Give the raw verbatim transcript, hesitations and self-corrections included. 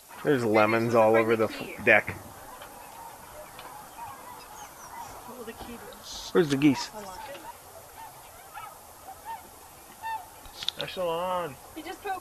There's lemons all over the deck. What will the key do? Where's the geese? Unlock it. Echelon. You just put